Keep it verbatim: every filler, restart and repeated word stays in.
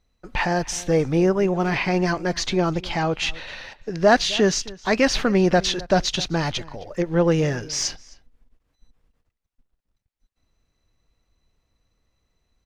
pets, they immediately want to hang out next to you on the couch. That's just, I guess for me, that's just, that's just magical. It really is.